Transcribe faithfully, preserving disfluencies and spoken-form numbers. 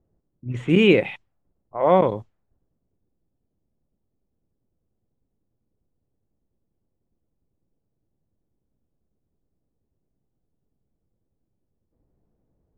بيسيح. اه.